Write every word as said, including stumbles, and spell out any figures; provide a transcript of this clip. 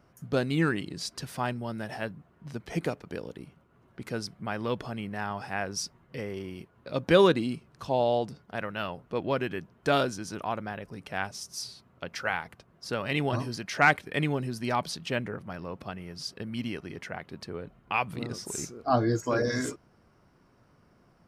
Bunearies to find one that had the pickup ability, because my Lopunny now has a ability called, I don't know, but what it, it does is it automatically casts Attract. So anyone oh. who's attract, anyone who's the opposite gender of my Lopunny is immediately attracted to it. Obviously, well, obviously.